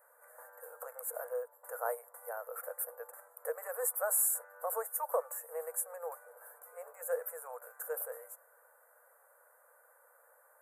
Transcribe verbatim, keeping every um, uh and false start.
der übrigens alle drei Jahre stattfindet. Damit ihr wisst, was auf euch zukommt in den nächsten Minuten, in dieser Episode treffe ich